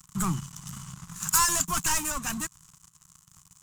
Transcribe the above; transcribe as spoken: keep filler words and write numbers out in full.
gang ale pota ile ogande